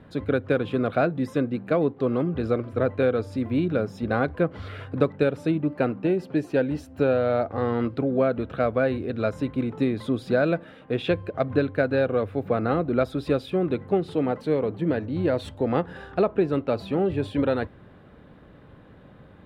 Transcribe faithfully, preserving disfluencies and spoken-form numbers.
Secrétaire général du syndicat autonome des administrateurs civils, S I N A C, Dr Seydou Kanté, spécialiste en droit de travail et de la sécurité sociale, et Cheikh Abdelkader Fofana de l'association des consommateurs du Mali, ASCOMA, à la présentation. Je suis Mrana.